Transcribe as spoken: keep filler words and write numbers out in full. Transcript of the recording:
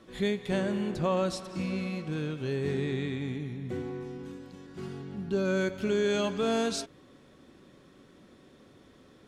Gekend hast iedereen de kleur best